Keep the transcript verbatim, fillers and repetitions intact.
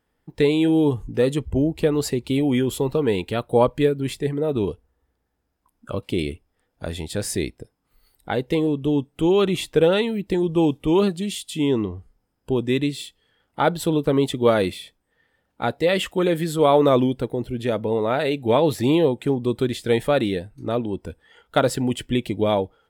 Tem o Deadpool, que é não sei quem, o Wilson também, que é a cópia do Exterminador. Ok, a gente aceita. Aí tem o Doutor Estranho e tem o Doutor Destino. Poderes absolutamente iguais. Até a escolha visual na luta contra o Diabão lá é igualzinho ao que o Doutor Estranho faria na luta. O cara se multiplica igual,